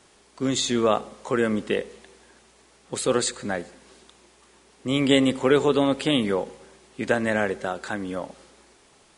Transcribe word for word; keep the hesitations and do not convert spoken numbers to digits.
群衆はこれを見て恐ろしくなり、人間にこれほどの権威を委ねられた神を